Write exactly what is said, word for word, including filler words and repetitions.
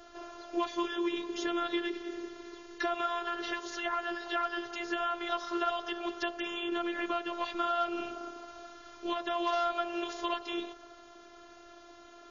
وحلو شمائله، كمال الحرص على التزام أخلاق المتقين من عباد الرحمن ودوام النصرة